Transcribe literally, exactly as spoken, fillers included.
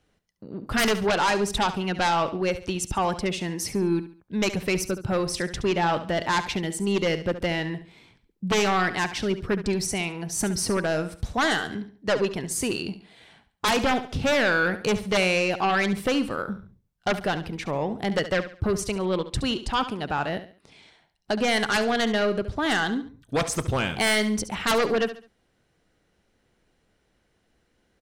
kind of what I was talking about with these politicians who make a Facebook post or tweet out that action is needed, but then they aren't actually producing some sort of plan that we can see. I don't care if they are in favor of gun control and that they're posting a little tweet talking about it. Again, I want to know the plan. What's the plan? And how it would have